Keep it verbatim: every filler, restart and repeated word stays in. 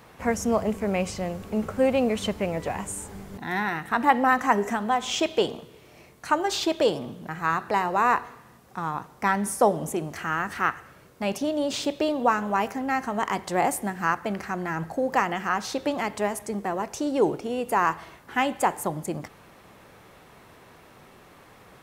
personal information including your shipping address อ่าคำถัดมาค่ะคือคำว่า shipping คำว่า shipping นะคะแปลว่าการส่งสินค้าค่ะในที่นี้ shipping วางไว้ข้างหน้าคำว่า address นะคะเป็นคำนามคู่กันนะคะ shipping address จึงแปลว่าที่อยู่ที่จะให้จัดส่งสินค้า